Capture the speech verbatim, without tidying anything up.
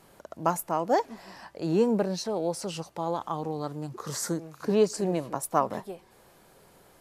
басталды. Ең бірінші осы жұқпалы аурулармен күресумен басталды.